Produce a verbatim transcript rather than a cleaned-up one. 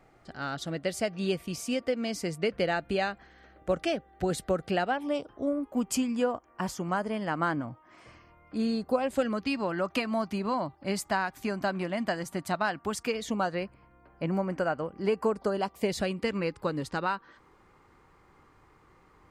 a someterse a diecisiete meses de terapia. ¿Por qué? Pues por clavarle un cuchillo a su madre en la mano. ¿Y cuál fue el motivo? Lo que motivó esta acción tan violenta de este chaval, pues que su madre, en un momento dado, le cortó el acceso a Internet cuando estaba